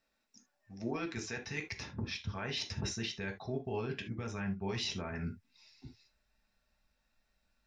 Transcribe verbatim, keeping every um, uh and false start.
Wohlgesättigt streicht sich der Kobold über sein Bäuchlein.